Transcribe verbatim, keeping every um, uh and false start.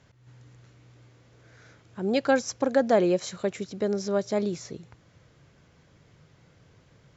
а мне кажется прогадали я все хочу тебя называть алисой